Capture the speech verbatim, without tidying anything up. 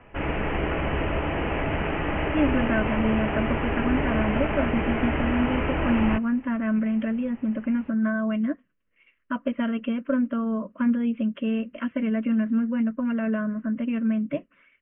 Sí, es verdad, realidad tampoco es aguantar hambre, porque esas dietas donde te ponen a aguantar hambre, en realidad siento que no son nada buenas, a pesar de que de pronto cuando dicen que hacer el ayuno es muy bueno, como lo hablábamos anteriormente,